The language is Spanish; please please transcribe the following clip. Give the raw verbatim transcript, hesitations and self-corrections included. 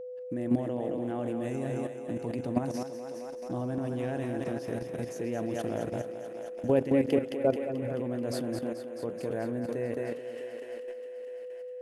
me demoro una hora y media, un poquito más, más o menos en llegar, entonces sería mucho, la verdad. Voy a tener que dar algunas recomendaciones porque realmente